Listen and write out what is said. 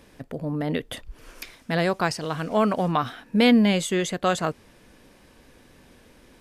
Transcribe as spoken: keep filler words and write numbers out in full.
Me puhumme nyt. Meillä jokaisellahan on oma menneisyys ja toisaalta